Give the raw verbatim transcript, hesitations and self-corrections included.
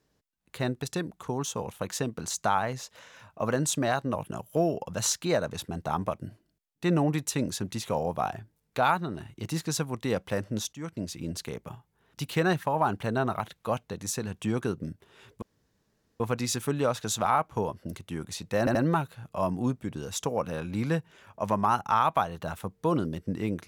Kan en bestemt kålsort for eksempel steges, og hvordan smager den, når den er rå, og hvad sker der, hvis man damper den? Det er nogle af de ting, som de skal overveje. Gartnerne, ja, de skal så vurdere plantens dyrkningsegenskaber. De kender i forvejen planterne ret godt, da de selv har dyrket dem. Hvorfor de selvfølgelig også skal svare på, om den kan dyrkes i Danmark, og om udbyttet er stort eller lille, og hvor meget arbejde der er forbundet med den enkelte